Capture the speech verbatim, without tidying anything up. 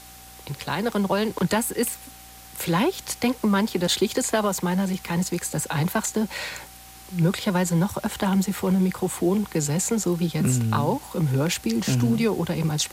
in kleineren Rollen. Und das ist, vielleicht denken manche, das Schlichteste, aber aus meiner Sicht keineswegs das Einfachste. Möglicherweise noch öfter haben Sie vor einem Mikrofon gesessen, so wie jetzt mhm. auch, im Hörspielstudio mhm. oder eben als